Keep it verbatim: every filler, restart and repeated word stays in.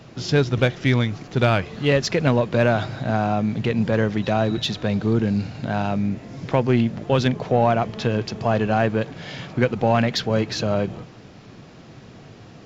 How's the back feeling today? Yeah, it's getting a lot better, um, getting better every day, which has been good, and um, probably wasn't quite up to, to play today, but we've got the bye next week, so